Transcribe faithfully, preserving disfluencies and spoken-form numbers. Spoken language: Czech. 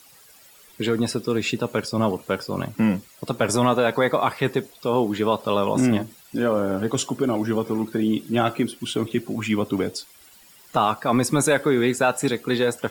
že hodně se to liší ta persona od persony. Hmm. A ta persona to je jako, jako archetyp toho uživatele vlastně. Hmm. Jo, jo, jako skupina uživatelů, který nějakým způsobem chtějí používat tu věc. Tak a my jsme si jako UXáci řekli, že je